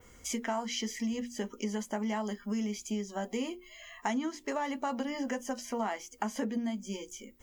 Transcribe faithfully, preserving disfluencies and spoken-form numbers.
секал счастливцев и заставлял их вылезти из воды, они успевали побрызгаться всласть, особенно дети.